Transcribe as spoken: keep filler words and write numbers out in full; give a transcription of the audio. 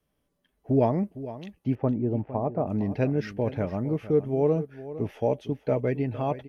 Huang, die von ihrem Vater an den Tennissport herangeführt wurde, bevorzugt dabei den Hardcore.